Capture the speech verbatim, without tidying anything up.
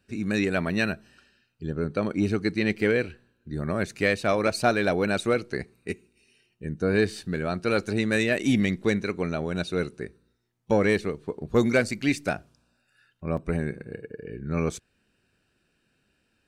y media de la mañana. Y le preguntamos, ¿y eso qué tiene que ver? Dijo, no, es que a esa hora sale la buena suerte. Entonces me levanto a las tres y media y me encuentro con la buena suerte. Por eso, fue, fue un gran ciclista. No lo, no los